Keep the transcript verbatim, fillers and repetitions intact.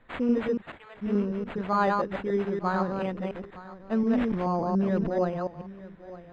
who survived that series of violent antics, and most of all, a mere boy.